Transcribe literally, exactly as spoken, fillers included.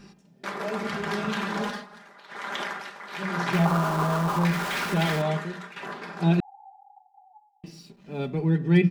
Thank you for being here. Scott Walker. Uh, uh, but we're grateful.